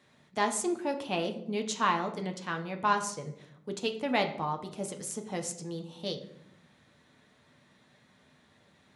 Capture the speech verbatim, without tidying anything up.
Thus, in croquet, no child in a town near Boston would take the red ball because it was supposed to mean hate.